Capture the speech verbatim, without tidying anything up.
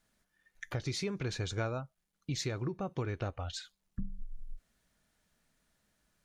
casi siempre sesgada y se agrupa por etapas.